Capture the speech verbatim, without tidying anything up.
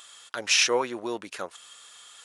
I'm sure you will become.